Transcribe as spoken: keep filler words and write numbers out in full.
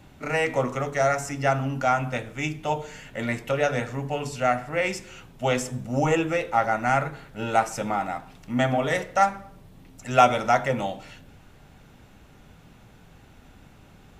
récord, creo que ahora sí ya nunca antes visto en la historia de RuPaul's Drag Race, pues vuelve a ganar la semana. ¿Me molesta? La verdad que no.